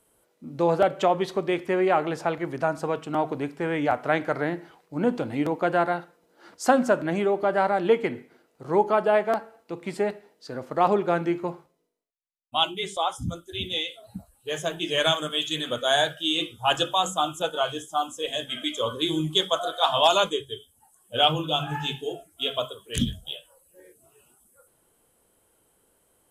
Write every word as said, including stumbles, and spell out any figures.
दो हज़ार चौबीस को देखते हुए या अगले साल के विधानसभा चुनाव को देखते हुए यात्राएं कर रहे हैं, उन्हें तो नहीं रोका जा रहा, संसद नहीं रोका जा रहा, लेकिन रोका जाएगा तो किसे? सिर्फ राहुल गांधी को। माननीय स्वास्थ्य मंत्री ने, जैसा कि जयराम रमेश जी ने बताया, कि एक भाजपा सांसद राजस्थान से हैं बीपी चौधरी, उनके पत्र का हवाला देते हुए राहुल गांधी जी को यह पत्र प्रेषित किया।